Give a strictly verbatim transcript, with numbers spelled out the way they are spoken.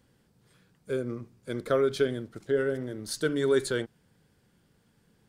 in encouraging and preparing and stimulating